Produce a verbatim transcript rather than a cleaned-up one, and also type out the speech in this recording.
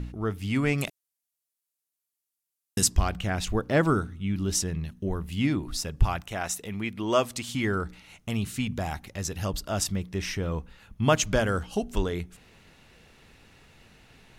reviewing this podcast wherever you listen or view said podcast, and we'd love to hear any feedback as it helps us make this show much better, hopefully.